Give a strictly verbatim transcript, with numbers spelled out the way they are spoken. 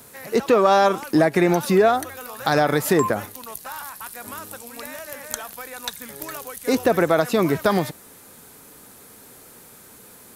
Esto va a dar la cremosidad a la receta. Esta preparación que estamos